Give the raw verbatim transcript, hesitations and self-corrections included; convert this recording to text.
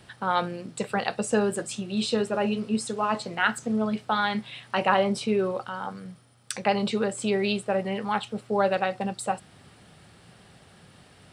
um, different episodes of T V shows that I didn't used to watch, and that's been really fun. I got into um, I got into a series that I didn't watch before that I've been obsessed with.